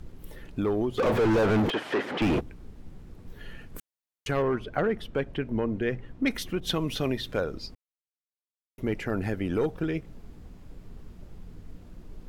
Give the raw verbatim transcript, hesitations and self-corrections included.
Lows of eleven to fifteen. Showers are expected Monday, mixed with some sunny spells. May turn heavy locally.